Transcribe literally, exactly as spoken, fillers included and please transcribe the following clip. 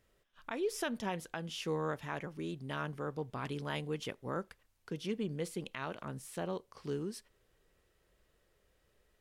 Are you sometimes unsure of how to read nonverbal body language at work? Could you be missing out on subtle clues?